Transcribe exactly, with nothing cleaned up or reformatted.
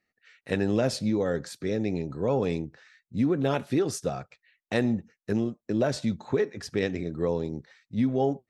And unless you are expanding and growing, you would not feel stuck. And, and unless you quit expanding and growing, you won't